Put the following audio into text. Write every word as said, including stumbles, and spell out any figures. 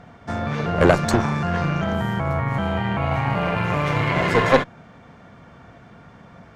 Elle a tout. C'est très